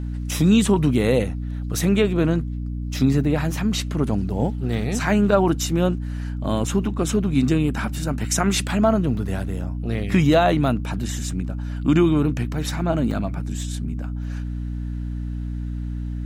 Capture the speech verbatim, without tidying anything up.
중위소득에 뭐 생계급여는 중위소득의 한 삼십 퍼센트 정도 네. 사 인 가구로 치면 어, 소득과 소득 인정액이 다 합쳐서 한 백삼십팔만 원 정도 돼야 돼요. 네. 그 이하만 받을 수 있습니다. 의료급여는 백팔십사만 원 이하만 받을 수 있습니다.